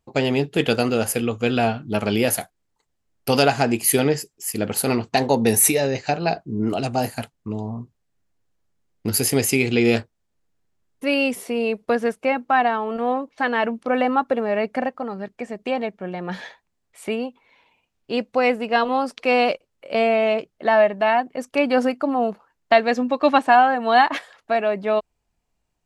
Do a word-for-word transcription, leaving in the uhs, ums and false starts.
acompañamiento y tratando de hacerlos ver la, la realidad. O sea, todas las adicciones, si la persona no está convencida de dejarla, no las va a dejar. No, no sé si me sigues la idea. Sí, sí, pues es que para uno sanar un problema, primero hay que reconocer que se tiene el problema, ¿sí? Y pues digamos que eh, la verdad es que yo soy como tal vez un poco pasado de moda, pero yo